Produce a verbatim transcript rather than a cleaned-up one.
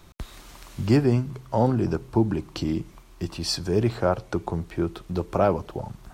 Giving only the public key, it is very hard to compute the private one.